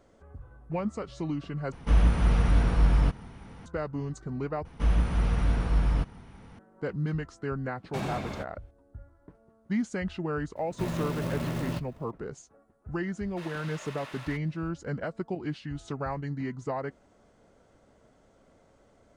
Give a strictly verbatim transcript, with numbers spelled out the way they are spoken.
One such solution has baboons can live out that mimics their natural habitat. These sanctuaries also serve an educational purpose, raising awareness about the dangers and ethical issues surrounding the exotic